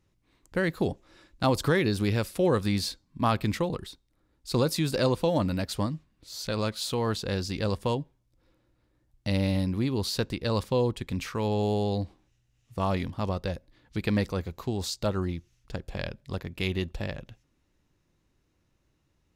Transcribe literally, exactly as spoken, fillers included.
Very cool. Now what's great is we have four of these mod controllers. So let's use the L F O on the next one. Select source as the L F O. And we will set the L F O to control volume. How about that? We can make like a cool stuttery type pad, like a gated pad.